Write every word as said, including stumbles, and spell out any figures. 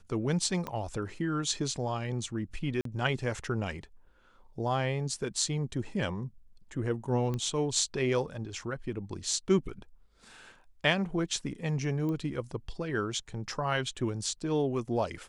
the wincing author hears his lines repeated night after night, lines that seem to him to have grown so stale and disreputably stupid, and which the ingenuity of the players contrives to instill with life,